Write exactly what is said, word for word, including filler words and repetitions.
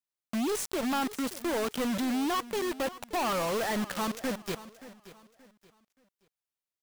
Mister Montresor can do nothing but quarrel and contradict.